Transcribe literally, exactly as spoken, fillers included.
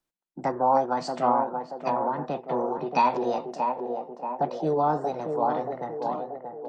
The boy was strong and wanted to retaliate, but he was in a foreign country.